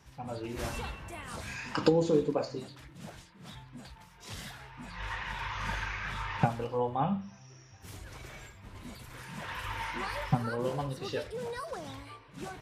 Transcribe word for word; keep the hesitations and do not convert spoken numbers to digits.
sama Zilia. Ketemu musuh itu pasti. Ambil Roman. Ambil Roman itu siap.